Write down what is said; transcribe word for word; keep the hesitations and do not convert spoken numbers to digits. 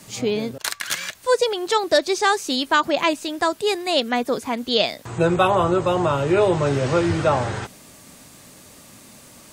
群。附近民众得知消息，发挥爱心到店内买走餐点，能帮忙就帮忙，因为我们也会遇到。